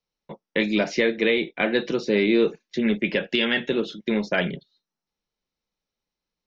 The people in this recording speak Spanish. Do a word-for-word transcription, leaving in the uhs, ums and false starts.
El glaciar Gray ha retrocedido significativamente en los últimos años.